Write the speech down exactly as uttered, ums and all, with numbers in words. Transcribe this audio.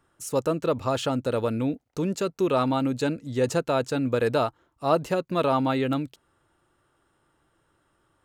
ಸ್ವತಂತ್ರ ಭಾಷಾಂತರವನ್ನು ತುಂಚತ್ತು ರಾಮಾನುಜನ್ ಎಝುತಾಚನ್ ಬರೆದ ಆಧ್ಯಾತ್ಮ ರಾಮಾಯಣಂ